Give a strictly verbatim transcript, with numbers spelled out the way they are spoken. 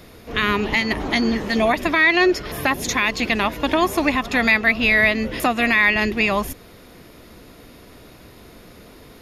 Um, and in the north of Ireland, that's tragic enough, but also we have to remember here in Southern Ireland we also